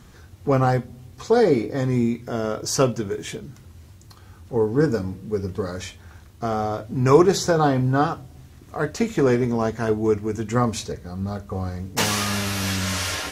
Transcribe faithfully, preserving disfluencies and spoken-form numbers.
When I play any uh, subdivision or rhythm with a brush, uh, notice that I'm not articulating like I would with a drumstick. I'm not going...